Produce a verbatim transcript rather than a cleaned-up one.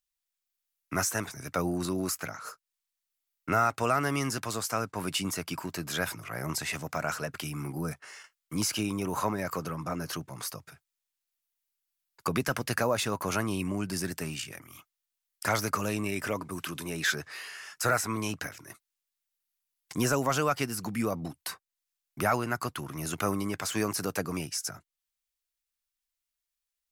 Następny wypełzł strach. Na polanę między pozostałe po wycince kikuty drzew nurzające się w oparach lepkiej mgły, niskie i nieruchome jak odrąbane trupom stopy. Kobieta potykała się o korzenie i muldy zrytej ziemi. Każdy kolejny jej krok był trudniejszy, coraz mniej pewny. Nie zauważyła, kiedy zgubiła but. Biały na koturnie, zupełnie nie pasujący do tego miejsca.